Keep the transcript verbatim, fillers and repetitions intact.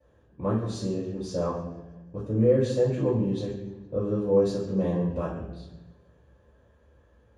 Michael seated himself with the mere sensual music of the voice of the man in buttons.